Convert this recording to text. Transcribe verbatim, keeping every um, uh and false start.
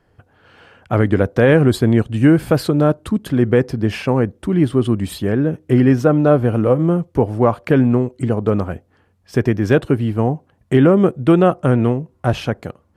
Avec de la terre, le Seigneur Dieu façonna toutes les bêtes des champs et tous les oiseaux du ciel, et il les amena vers l'homme pour voir quel nom il leur donnerait. C'étaient des êtres vivants, et l'homme donna un nom à chacun.